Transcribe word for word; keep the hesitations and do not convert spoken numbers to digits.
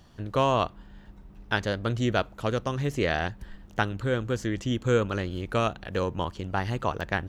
มันก็อาจจะบางทีแบบเขาจะต้องให้เสียตังค์เพิ่มเพื่อซื้อที่เพิ่มอะไรอย่างนี้ก็เดี๋ยวหมอเขียนใบให้ก่อนละกัน